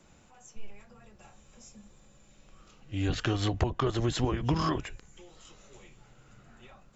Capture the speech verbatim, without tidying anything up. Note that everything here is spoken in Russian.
я сказал показывай свою грудь.